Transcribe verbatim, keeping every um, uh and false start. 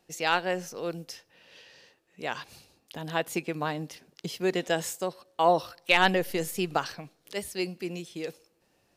des Jahres und ja, dann hat sie gemeint, ich würde das doch auch gerne für sie machen. Deswegen bin ich hier.